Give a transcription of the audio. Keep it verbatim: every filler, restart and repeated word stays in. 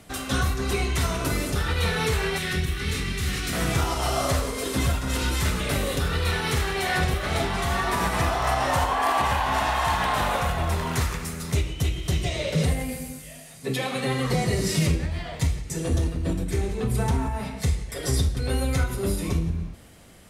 They're driving down the dead end street till the land of the dragonfly. Gonna slip another off her feet.